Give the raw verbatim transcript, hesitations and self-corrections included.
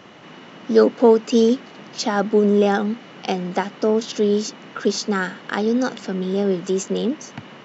Yo Po Tee, Chia Boon Leong and Dato Sri Krishna Are YOU not familiar with These Names